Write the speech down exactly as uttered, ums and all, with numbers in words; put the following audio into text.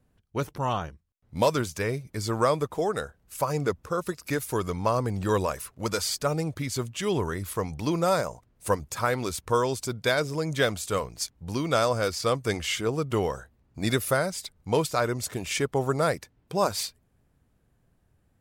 with Prime. Mother's Day is around the corner. Find the perfect gift for the mom in your life with a stunning piece of jewelry from Blue Nile. From timeless pearls to dazzling gemstones, Blue Nile has something she'll adore. Need it fast? Most items can ship overnight. Plus,